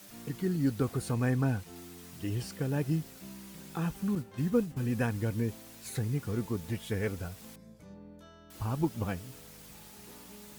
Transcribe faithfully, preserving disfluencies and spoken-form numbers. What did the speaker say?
कारगिल युद्धको समयमा देशका लागि आफ्नो जीवन बलिदान गर्ने सैनिकहरूको दृश्य हेर्दा भावुक भएँ।